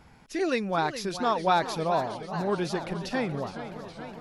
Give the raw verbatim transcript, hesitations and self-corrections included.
Sealing wax is not wax at all, nor does it contain wax.